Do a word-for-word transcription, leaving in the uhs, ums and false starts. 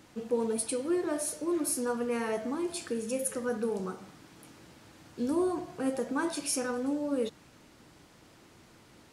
полностью вырос, он усыновляет мальчика из детского дома. Но этот мальчик все равно